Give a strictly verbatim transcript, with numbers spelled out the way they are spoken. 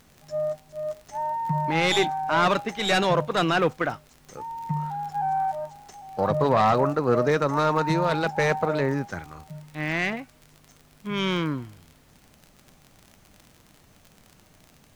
മേലിൽ ആവർത്തിക്കില്ല എന്ന് ഉറപ്പ് തന്നാൽ ഒപ്പിടാം. ഉറപ്പ് വാഗൊണ്ട് വെറുതെ തന്നാ മതിയോ അല്ല പേപ്പറിൽ എഴുതി തരണോ? ഏ